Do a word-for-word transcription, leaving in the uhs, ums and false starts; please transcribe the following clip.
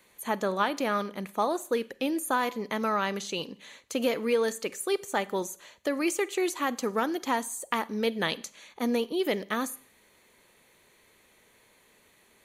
had to lie down and fall asleep inside an M R I machine. To get realistic sleep cycles, the researchers had to run the tests at midnight, and they even asked